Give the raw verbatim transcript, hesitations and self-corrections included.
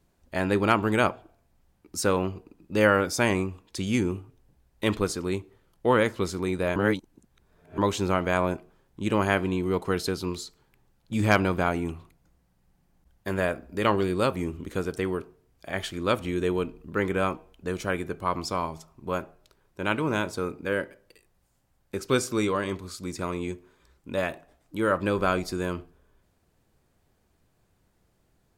and they would not bring it up. So they're saying to you implicitly or explicitly that your emotions aren't valid, you don't have any real criticisms, you have no value, and that they don't really love you, because if they were actually loved you, they would bring it up, they would try to get the problem solved. But they're not doing that, so they're explicitly or implicitly telling you that you're of no value to them.